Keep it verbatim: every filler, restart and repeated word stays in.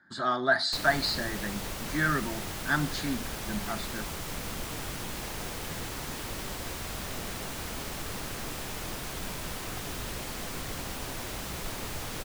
are less space-saving, durable and cheap than pasta.